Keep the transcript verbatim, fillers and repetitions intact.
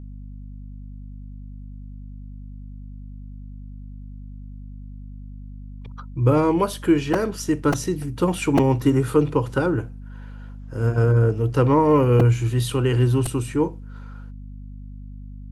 Ben, moi, ce que j'aime, c'est passer du temps sur mon téléphone portable. Euh, notamment, euh, je vais sur les réseaux sociaux.